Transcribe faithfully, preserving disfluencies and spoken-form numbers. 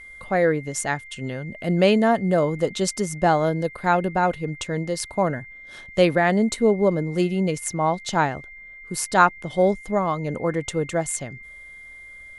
inquiry this afternoon, and may not know that just as Bella and the crowd about him turned this corner, they ran into a woman leading a small child, who stopped the whole throng in order to address him.